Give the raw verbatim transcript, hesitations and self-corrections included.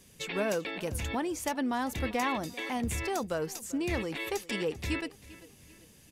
Rogue gets twenty-seven miles per gallon and still boasts nearly fifty-eight cubic